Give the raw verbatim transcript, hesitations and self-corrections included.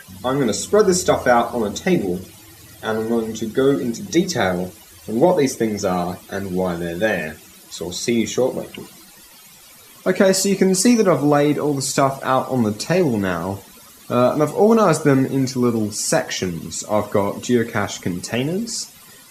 I'm going to spread this stuff out on a table, and I'm going to go into detail on what these things are and why they're there. So I'll see you shortly. Okay, so you can see that I've laid all the stuff out on the table now, uh, and I've organised them into little sections. I've got geocache containers,